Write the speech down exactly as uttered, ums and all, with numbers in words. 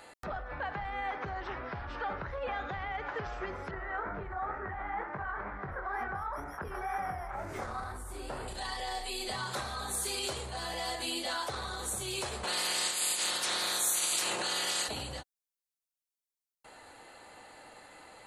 Pas bête, je, je t'en prie arrête, je suis sûre qu'il en plaît pas, vraiment stylé. Ainsi va la vida, ainsi va la vida, ainsi va la vida.